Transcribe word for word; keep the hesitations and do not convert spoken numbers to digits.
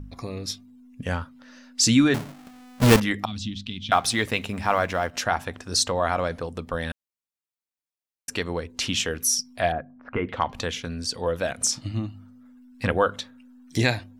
clothes. Yeah. So you would, you had your, obviously your skate shop. So you're thinking, how do I drive traffic to the store? How do I build the brand? Let's give away t-shirts at skate competitions or events. Mm-hmm. And it worked. Yeah.